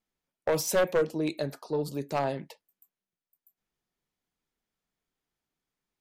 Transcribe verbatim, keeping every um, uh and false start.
or separately and closely timed.